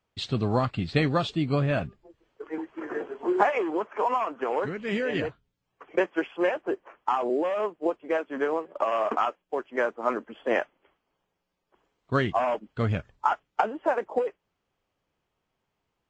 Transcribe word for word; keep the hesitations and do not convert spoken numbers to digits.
to the Rockies. Hey, Rusty, go ahead. Hey, what's going on, George? Good to hear and you. Mister Smith, I love what you guys are doing. Uh, I support you guys one hundred percent. Great. Um, go ahead. I, I just had a quick